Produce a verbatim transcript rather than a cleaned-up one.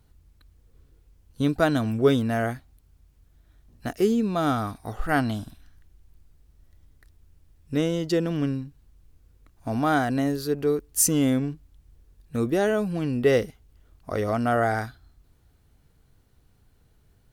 Nyimpa nam gua nyinara. Na eyim a ɔhorane. N'enyigye no mu no, ɔmaa ne nsa do tsia mu. Na obiara huu dɛ ɔyɛ ɔnoara.